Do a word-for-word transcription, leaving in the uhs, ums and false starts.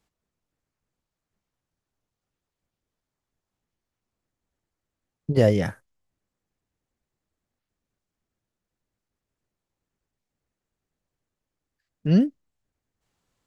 Ya, ya. ¿Mm?